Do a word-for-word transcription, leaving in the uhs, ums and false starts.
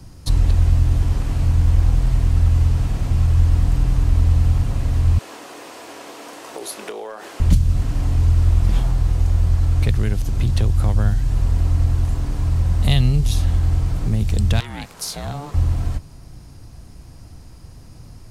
Close the door. Get rid of the pitot cover. And make a direct cell.